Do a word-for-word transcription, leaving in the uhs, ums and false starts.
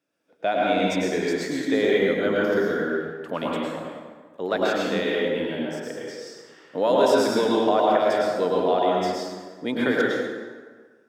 That means it is Tuesday, November third, twenty twenty, Election Day in the United States. And while this is a global podcast with a global audience, we encourage